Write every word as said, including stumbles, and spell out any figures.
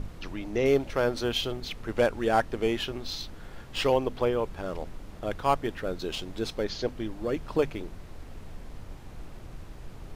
rename transitions, prevent reactivations, show on the playout panel. Uh, copy a transition just by simply right-clicking